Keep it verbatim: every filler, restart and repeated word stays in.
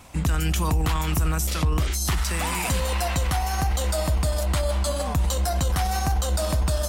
Done twelve rounds and I still look to take.